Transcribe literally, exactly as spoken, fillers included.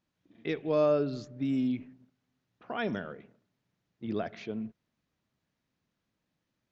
It was the primary election